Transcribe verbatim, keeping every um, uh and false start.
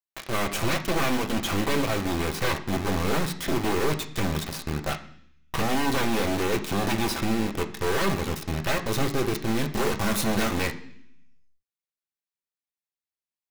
어, 종합적으로 한번 좀 점검하기 위해서 이분을 스튜디오에 직접 모셨습니다. 검은장연대의 김대기 상무대표 모셨습니다. 어서 오세요, 대표님. 네, 반갑습니다. 네.